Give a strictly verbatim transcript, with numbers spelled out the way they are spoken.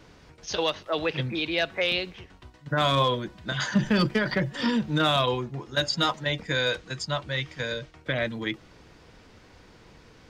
So a, a Wikipedia page? No, no, no. Let's not make a. Let's not make a fan wiki.